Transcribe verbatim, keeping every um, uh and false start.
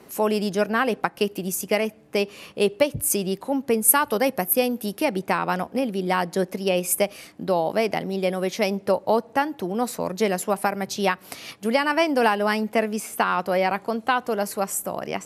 Foglie di giornale, pacchetti di sigarette e pezzi di compensato dai pazienti che abitavano nel villaggio Trieste, dove dal millenovecentottantuno sorge la sua farmacia. Giuliana Vendola lo ha intervistato e ha raccontato la sua storia.